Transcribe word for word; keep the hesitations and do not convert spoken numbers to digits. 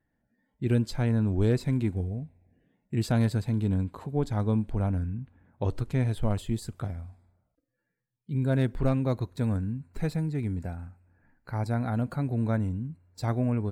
이런 차이는 왜 생기고 일상에서 생기는 크고 작은 불안은 어떻게 해소할 수 있을까요? 인간의 불안과 걱정은 태생적입니다. 가장 아늑한 공간인 자궁을